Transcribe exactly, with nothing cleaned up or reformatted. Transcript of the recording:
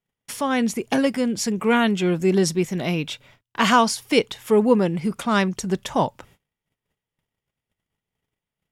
finds the elegance and grandeur of the Elizabethan age, a house fit for a woman who climbed to the top.